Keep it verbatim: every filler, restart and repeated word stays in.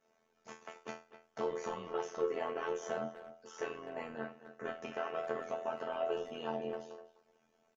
Thompson va estudiar dansa sent nena, practicava tres o quatre hores diàries.